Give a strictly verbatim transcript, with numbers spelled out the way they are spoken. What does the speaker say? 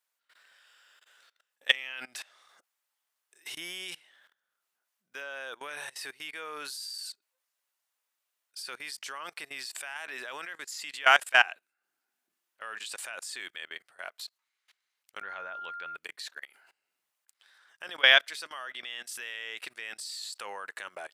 And he, the, what, so he goes, so he's drunk and he's fat. I wonder if it's C G I fat. Or just a fat suit, maybe, perhaps. Wonder how that looked on the big screen. Anyway, after some arguments, they convince Thor to come back